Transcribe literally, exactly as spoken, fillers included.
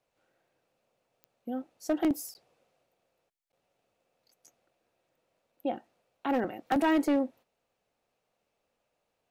You know, sometimes, yeah, I don't know, man. I'm trying to